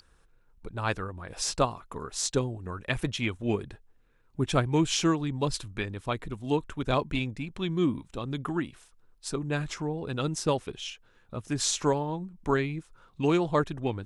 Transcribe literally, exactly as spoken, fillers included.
But neither am I a stock, or a stone, or an effigy of wood, which I most surely must have been if I could have looked without being deeply moved on the grief, so natural and unselfish, of this strong, brave, loyal-hearted woman.